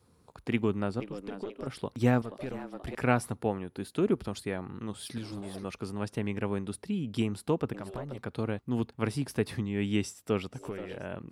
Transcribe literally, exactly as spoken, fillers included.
Три года назад, уже три года прошло. Я, во-первых, прекрасно помню эту историю, потому что я, ну, слежу немножко за новостями игровой индустрии. GameStop — это компания, которая, ну вот в России, кстати, у нее есть тоже такой э,